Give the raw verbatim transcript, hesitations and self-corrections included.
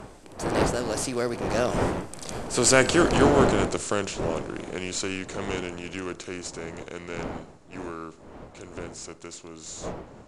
to the next level. Let's see where we can go. So Zach, you're you're working at the French Laundry, and you say you come in and you do a tasting, and then you were convinced that this was